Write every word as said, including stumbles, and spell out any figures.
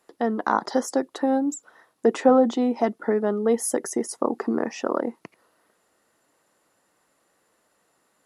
In artistic terms, the trilogy had proven less successful commercially.